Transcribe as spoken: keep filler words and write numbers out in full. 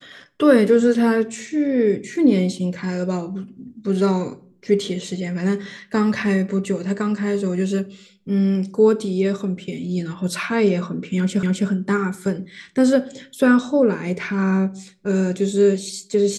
对，就是他去去年新开的吧，我不不知道具体时间，反正刚开不久。他刚开的时候就是，嗯，锅底也很便宜，然后菜也很便宜，而且而且很大份。但是虽然后来他呃就是就是